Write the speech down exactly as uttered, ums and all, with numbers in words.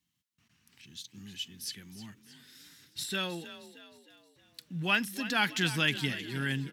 Just, she needs to get more. So once the doctor's like, yeah, you're in